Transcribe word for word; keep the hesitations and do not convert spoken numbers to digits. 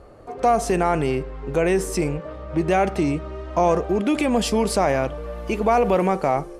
स्वतंत्रता सेनानी गणेश सिंह विद्यार्थी और उर्दू के मशहूर शायर इकबाल वर्मा का